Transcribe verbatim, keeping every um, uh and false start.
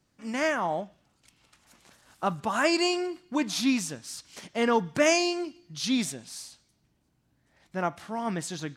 Now, abiding with Jesus and obeying Jesus, then I promise there's a